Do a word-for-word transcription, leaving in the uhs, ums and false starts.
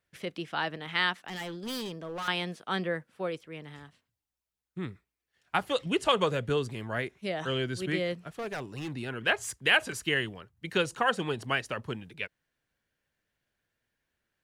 fifty-five and a half, and I lean the Lions under forty-three and a half. Hmm. I feel we talked about that Bills game, right? Yeah, earlier this we week. Did. I feel like I leaned the under. That's that's a scary one because Carson Wentz might start putting it together.